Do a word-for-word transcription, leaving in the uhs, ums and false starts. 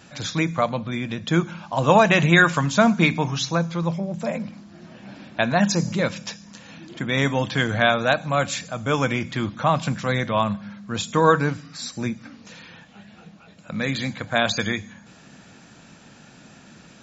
to sleep. Probably you did too. Although I did hear from some people who slept through the whole thing. And that's a gift, to be able to have that much ability to concentrate on restorative sleep. Amazing capacity.